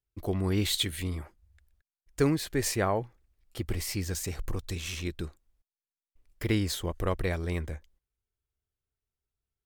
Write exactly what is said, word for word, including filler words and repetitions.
como este vinho, tão especial que precisa ser protegido. Crie sua própria lenda.